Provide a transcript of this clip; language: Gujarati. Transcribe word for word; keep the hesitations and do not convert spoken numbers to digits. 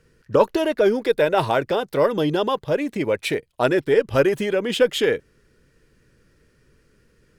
ડોક્ટરે કહ્યું કે તેનાં હાડકાં ત્રણ મહિનામાં ફરીથી વધશે અને તે ફરીથી રમી શકશે.